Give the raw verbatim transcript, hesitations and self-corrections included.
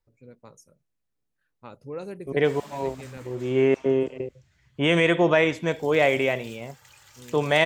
Option है पाँच साल। हाँ थोड़ा सा मेरे को लेकिन अब ये ये मेरे को भाई इसमें कोई आइडिया नहीं है, तो मैं